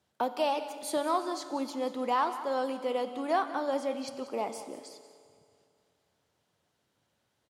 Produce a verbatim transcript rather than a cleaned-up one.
Aquests són els esculls naturals de la literatura en les aristocràcies.